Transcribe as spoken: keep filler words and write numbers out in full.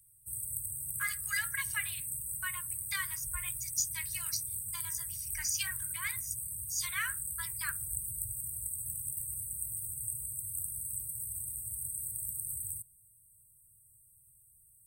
El color preferent per a pintar les parets exteriors de les edificacions rurals serà el blanc.